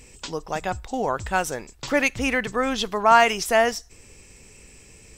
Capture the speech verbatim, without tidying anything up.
look like a poor cousin. Critic Peter DeBruge of Variety says,